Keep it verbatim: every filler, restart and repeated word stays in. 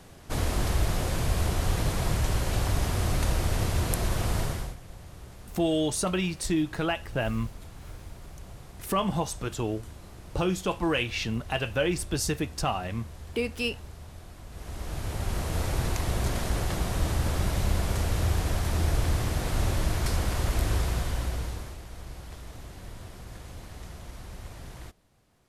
for somebody to collect them from hospital post-operation at a very specific time. Dookie.